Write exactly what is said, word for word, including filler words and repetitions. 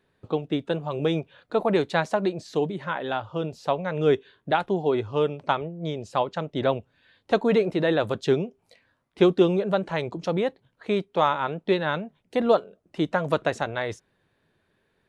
Công ty Tân Hoàng Minh, cơ quan điều tra xác định số bị hại là hơn sáu nghìn người, đã thu hồi hơn tám nghìn sáu trăm tỷ đồng. Theo quy định thì đây là vật chứng. Thiếu tướng Nguyễn Văn Thành cũng cho biết khi tòa án tuyên án kết luận thì tang vật tài sản này